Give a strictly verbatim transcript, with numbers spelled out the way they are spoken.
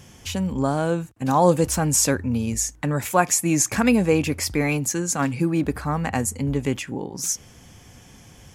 love, and all of its uncertainties, and reflects these coming-of-age experiences on who we become as individuals.